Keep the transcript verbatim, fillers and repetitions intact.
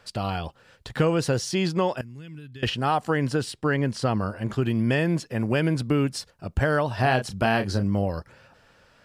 style. Tecovas has seasonal and limited edition offerings this spring and summer, including men's and women's boots, apparel, hats, bags, and more.